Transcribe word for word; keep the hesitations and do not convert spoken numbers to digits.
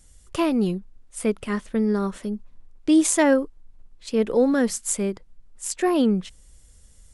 "Can you," said Catherine, laughing, "be so," she had almost said, "strange?"